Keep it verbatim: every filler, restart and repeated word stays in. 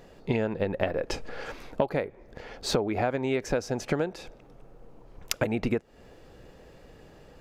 in and edit. Okay, so we have an E X S instrument. I need to get